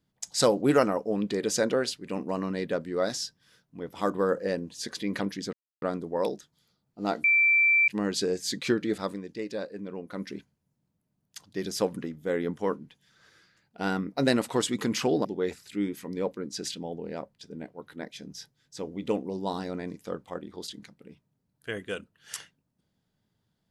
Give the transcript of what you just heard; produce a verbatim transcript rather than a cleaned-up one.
So we run our own data centers. We don't run on A W S. We have hardware in sixteen countries around the world. And that customers the security of having the data in their own country. Data sovereignty, very important. Um, and then, of course, we control all the way through from the operating system all the way up to the network connections. So we don't rely on any third-party hosting company. Very good.